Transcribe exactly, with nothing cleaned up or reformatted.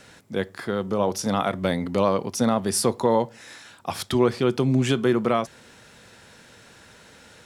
jak byla oceněná Airbank. Byla oceněná vysoko a v tuhle chvíli to může být dobrá